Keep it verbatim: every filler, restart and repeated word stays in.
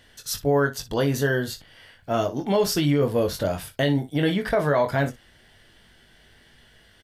sports, Blazers, uh, mostly U of O stuff. And, you know, you cover all kinds of